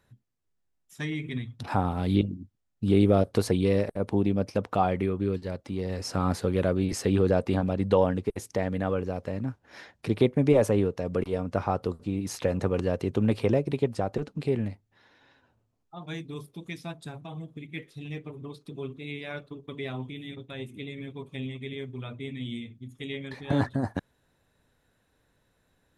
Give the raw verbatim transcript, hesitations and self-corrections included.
सही है कि नहीं? हाँ ये यही बात तो सही है पूरी, मतलब कार्डियो भी हो जाती है, सांस वगैरह भी सही हो जाती है, हमारी दौड़ने के स्टेमिना बढ़ जाता है ना। क्रिकेट में भी ऐसा ही होता है बढ़िया, मतलब हाथों की स्ट्रेंथ बढ़ जाती है। तुमने खेला है क्रिकेट, जाते हो तुम खेलने? हाँ भाई, दोस्तों के साथ जाता हूँ क्रिकेट खेलने, पर दोस्त बोलते हैं यार तू कभी आउट ही नहीं होता, इसके लिए मेरे को खेलने के लिए बुलाते ही नहीं है, इसके लिए मेरे को यार